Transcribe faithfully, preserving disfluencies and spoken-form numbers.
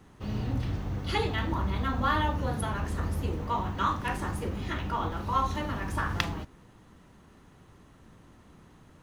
ถ้าอย่างนั้นหมอแนะนำว่าเราควรจะรักษาสิวก่อนเนาะรักษาสิวให้หายก่อนแล้วก็ค่อยมารักษารอย